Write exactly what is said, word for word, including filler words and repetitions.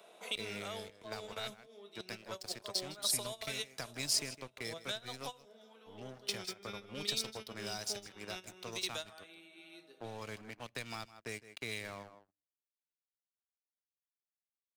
eh, laboral yo tengo esta situación, sino que también siento que he perdido muchas, pero muchas oportunidades en mi vida en todos los ámbitos, por el mismo tema de que uh,